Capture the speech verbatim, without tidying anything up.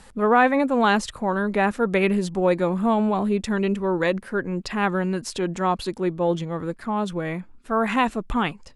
Arriving at the last corner, Gaffer bade his boy go home while he turned into a red-curtained tavern that stood dropsically bulging over the causeway, for half a pint.